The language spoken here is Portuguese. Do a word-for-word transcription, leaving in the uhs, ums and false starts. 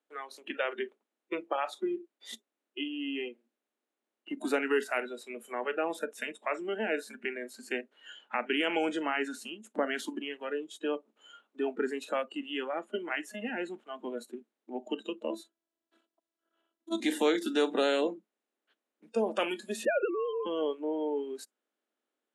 final, assim, que dá a ver com Páscoa e, e, e com os aniversários, assim, no final vai dar uns setecentos, quase mil reais, assim, dependendo se você abrir a mão demais, assim. Tipo, a minha sobrinha agora, a gente deu, deu um presente que ela queria lá, foi mais de cem reais no final que eu gastei. Loucura total. Assim. O que foi que tu deu pra ela? Então, tá muito viciada no... no...